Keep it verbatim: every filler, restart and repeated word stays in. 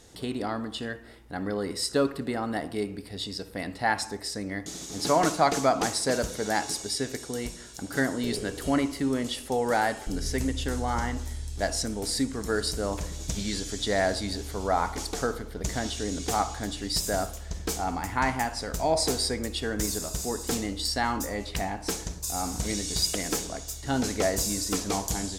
Katie Armature, and I'm really stoked to be on that gig because she's a fantastic singer. And so I want to talk about my setup for that specifically. I'm currently using a twenty-two inch full ride from the Signature line. That cymbal's super versatile. You use it for jazz, use it for rock. It's perfect for the country and the pop country stuff. Uh, my hi-hats are also Signature, and these are the fourteen inch Sound Edge hats. Um, I mean, they're just standard. Like, tons of guys use these in all kinds of